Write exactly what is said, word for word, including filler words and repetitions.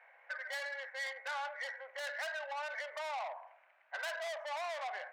To get anything done is to get everyone involved. And that goes for all of you.